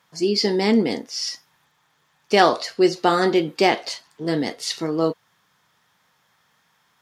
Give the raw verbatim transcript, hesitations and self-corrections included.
These amendments dealt with bonded debt limits for local